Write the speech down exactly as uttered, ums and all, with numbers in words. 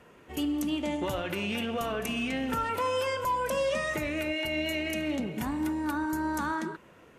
வாடியில் வாடிய